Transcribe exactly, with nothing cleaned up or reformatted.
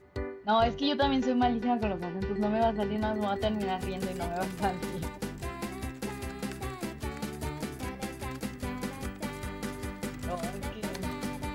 No, es que yo también soy malísima con los acentos. No me va a salir nada, me voy a terminar riendo y no me va a salir. No, es que